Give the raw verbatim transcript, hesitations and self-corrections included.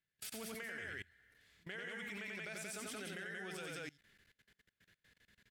with Mary. Mary, we can make the best assumption that Mary was a